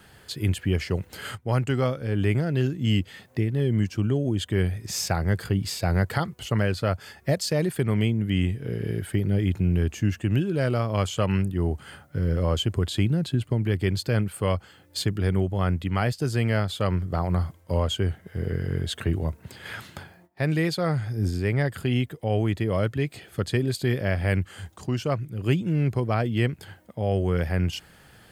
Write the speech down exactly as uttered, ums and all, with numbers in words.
inspiration, hvor han dykker øh, længere ned i denne mytologiske sangerkrig, sangerkamp, som altså er et særligt fænomen, vi øh, finder i den øh, tyske middelalder, og som jo øh, også på et senere tidspunkt bliver genstand for simpelthen operaen Die Meistersinger, som Wagner også øh, skriver. Han læser Sängerkrig, og i det øjeblik fortælles det, at han krydser Rhinen på vej hjem, og øh, hans